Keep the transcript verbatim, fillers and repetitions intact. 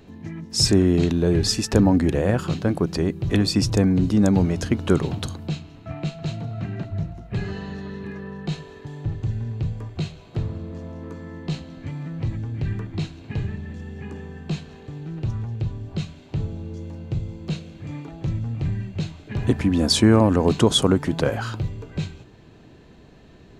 C'est le système angulaire d'un côté et le système dynamométrique de l'autre. Et puis bien sûr le retour sur le cutter.